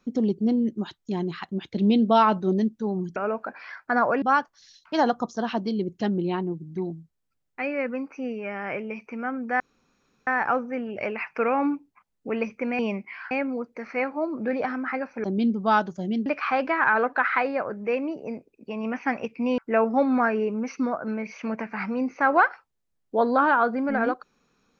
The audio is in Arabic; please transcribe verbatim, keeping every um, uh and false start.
انتوا الاتنين محت... يعني ح- محترمين بعض، وان انتوا مهتمين علاقة. انا هقول بعض. ايه العلاقة بصراحة دي اللي بتكمل يعني وبتدوم. ايوه يا بنتي، آه، الاهتمام ده، قصدي ال- الاحترام والاهتمام والتفاهم دول اهم حاجة في مهتمين ببعض وفاهمين. لك حاجة علاقة حية قدامي، إن- يعني مثلا اتنين لو هما ي- مش م... مش متفاهمين سوا، والله العظيم مم. العلاقة